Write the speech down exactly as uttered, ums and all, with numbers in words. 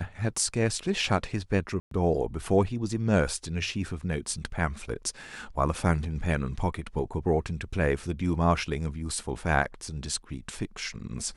had scarcely shut his bedroom door before he was immersed in a sheaf of notes and pamphlets, while a fountain pen and pocket-book were brought into play for the due marshalling of useful facts and discreet fictions.